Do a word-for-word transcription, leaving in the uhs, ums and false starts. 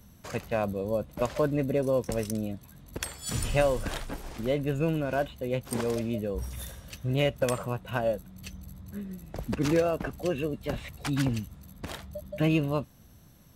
Хотя бы, вот, походный брелок возьми. Чел, я безумно рад, что я тебя увидел. Мне этого хватает. Бля, какой же у тебя скин. Да его...